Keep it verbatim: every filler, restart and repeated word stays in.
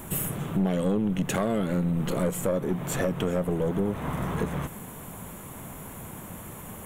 my own guitar, and I thought it had to have a logo. It